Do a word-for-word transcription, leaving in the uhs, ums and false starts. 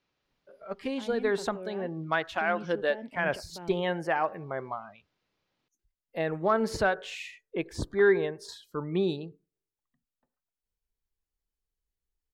Occasionally there's something in my childhood that kind of stands out in my mind. And one such experience for me